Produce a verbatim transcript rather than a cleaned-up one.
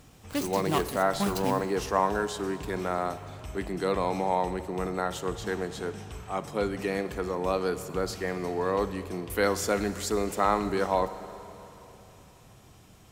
We want to get faster, we want to get stronger, so we can uh, we can go to Omaha and we can win a national championship. I play the game because I love it. It's the best game in the world. You can fail seventy percent of the time and be a Hall of